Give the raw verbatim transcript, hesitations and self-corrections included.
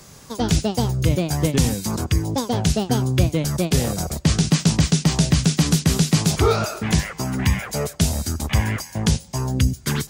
Dance, dance, dance, dance, dance, dance, dance.